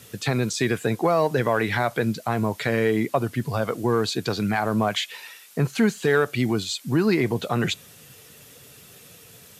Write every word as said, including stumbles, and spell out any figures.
the tendency to think, well, they've already happened. I'm okay. Other people have it worse. It doesn't matter much. And through therapy was really able to understand